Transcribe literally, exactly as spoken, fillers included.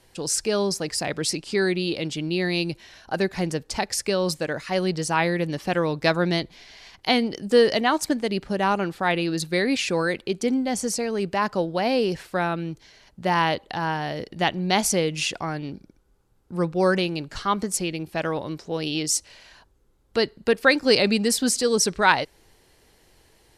skills like cybersecurity, engineering, other kinds of tech skills that are highly desired in the federal government. And the announcement that he put out on Friday was very short. It didn't necessarily back away from that uh, that message on rewarding and compensating federal employees. But but frankly, I mean, this was still a surprise.